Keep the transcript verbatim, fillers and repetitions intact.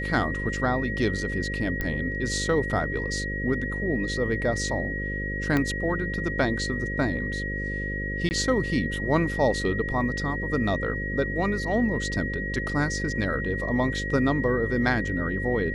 account which Rowley gives of his campaign is so fabulous, with the coolness of a Gascon transported to the banks of the Thames. He so heaps one falsehood upon the top of another that one is almost tempted to class his narrative amongst the number of imaginary voyages.